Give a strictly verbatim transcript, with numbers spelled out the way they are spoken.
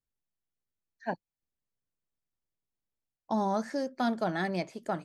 ค่ะ อ๋อคือตอนก่อนหน้าเนี่ยที่ก่อน